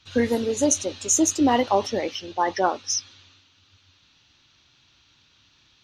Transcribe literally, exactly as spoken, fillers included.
proven resistant to systematic alteration by drugs.